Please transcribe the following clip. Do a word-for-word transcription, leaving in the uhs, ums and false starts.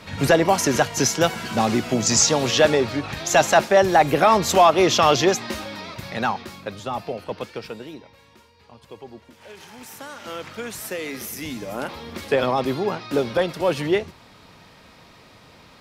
Vous allez voir ces artistes-là dans des positions jamais vues. Ça s'appelle la grande soirée échangiste. Mais non, faites-vous-en pas, on fera pas de cochonnerie, là. En tout cas, pas beaucoup. Je vous sens un peu saisi, là, hein? C'est un rendez-vous, hein? Le vingt-trois juillet.